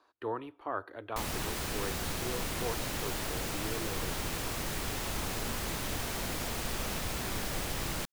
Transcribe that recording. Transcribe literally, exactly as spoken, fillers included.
Dorney Park adopted it for its Steel Force coaster a year later.